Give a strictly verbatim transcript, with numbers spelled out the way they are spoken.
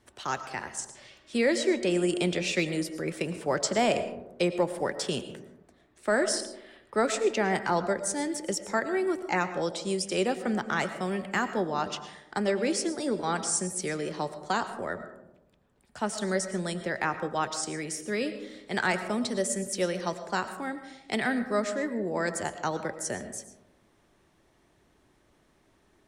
Podcast. Here's your daily industry news briefing for today, April fourteenth. First, grocery giant Albertsons is partnering with Apple to use data from the iPhone and Apple Watch on their recently launched Sincerely Health platform. Customers can link their Apple Watch Series three and iPhone to the Sincerely Health platform and earn grocery rewards at Albertsons.